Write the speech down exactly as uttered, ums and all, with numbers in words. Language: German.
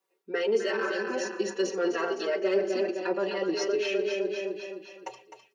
Meines Erachtens ist das Mandat ehrgeizig, aber realistisch.